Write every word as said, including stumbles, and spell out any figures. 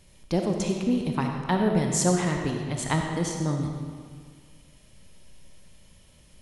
Devil take me if I've ever been so happy as at this moment.